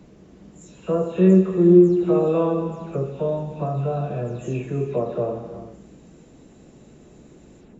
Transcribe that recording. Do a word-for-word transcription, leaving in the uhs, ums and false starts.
Sachet Kuih Talam Tepong Pandan and Tissue Prata.